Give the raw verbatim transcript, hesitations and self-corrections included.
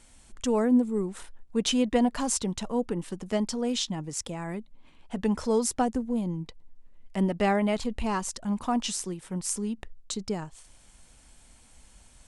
door in the roof, which he had been accustomed to open for the ventilation of his garret, had been closed by the wind, and the baronet had passed unconsciously from sleep to death.